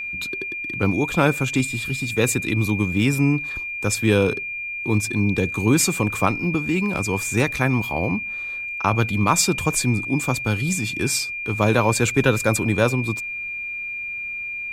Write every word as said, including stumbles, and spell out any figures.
Und beim Urknall, verstehe ich dich richtig, wäre es jetzt eben so gewesen, dass wir uns in der Größe von Quanten bewegen, also auf sehr kleinem Raum, aber die Masse trotzdem unfassbar riesig ist, weil daraus ja später das ganze Universum so